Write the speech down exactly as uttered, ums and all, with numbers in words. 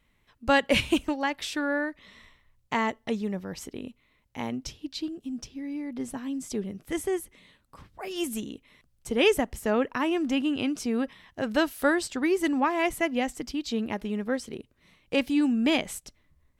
but a lecturer at a university and teaching interior design students. This is crazy. Today's episode, I am digging into the first reason why I said yes to teaching at the university. If you missed